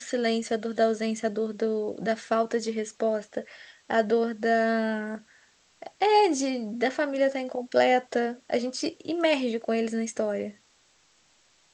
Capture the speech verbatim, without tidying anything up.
silêncio, a dor da ausência, a dor do, da falta de resposta, a dor da. É, de, da família estar incompleta. A gente imerge com eles na história.